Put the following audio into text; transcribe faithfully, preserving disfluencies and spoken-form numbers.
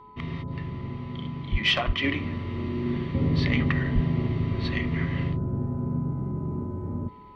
You shot Judy? Saved her. Saved her.